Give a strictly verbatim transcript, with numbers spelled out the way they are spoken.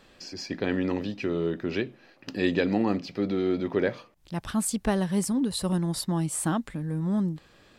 C'est, c'est quand même une envie que, que j'ai, et également un petit peu de, de colère. La principale raison de ce renoncement est simple, le monde